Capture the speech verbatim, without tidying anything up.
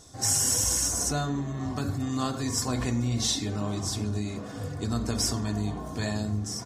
Some, but not, it's like a niche, you know, it's really, you don't have so many bands.